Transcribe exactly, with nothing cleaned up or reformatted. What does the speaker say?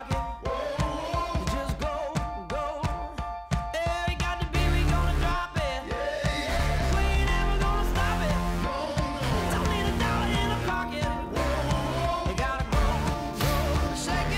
Just go, go. Yeah, we got the beat, we gonna drop it. Yeah, yeah. We ain't never gonna stop it. No, no. Don't need a dollar in a pocket. Whoa, you gotta go, go, shake